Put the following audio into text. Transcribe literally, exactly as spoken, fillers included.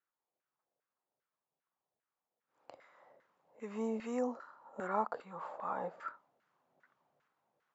ви вил рак ю файв